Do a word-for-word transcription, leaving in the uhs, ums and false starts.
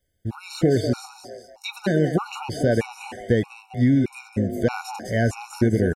Resources. Even in a virtual setting, they use invest as exhibitor.